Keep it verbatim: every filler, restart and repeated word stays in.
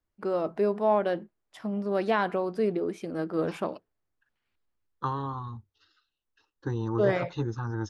个 Billboard 称作亚洲最流行的歌手。哦，对，我觉得他对，配得上这个